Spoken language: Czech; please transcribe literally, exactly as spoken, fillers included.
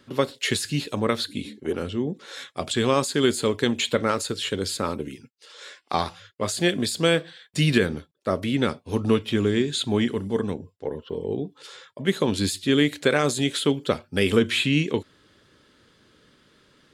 dvacet českých a moravských vinařů a přihlásili celkem čtrnáct set šedesát vín. A vlastně my jsme týden ta vína hodnotili s mojí odbornou porotou, abychom zjistili, která z nich jsou ta nejlepší,